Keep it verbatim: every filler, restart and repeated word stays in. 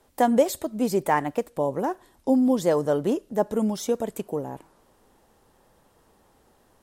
També es pot visitar en aquest poble un museu del vi de promoció particular.